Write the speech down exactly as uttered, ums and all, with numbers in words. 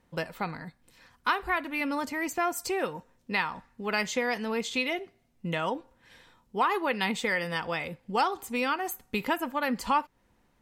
bit from her. I'm proud to be a military spouse too. Now, would I share it in the way she did? No. Why wouldn't I share it in that way? Well, to be honest, because of what I'm talking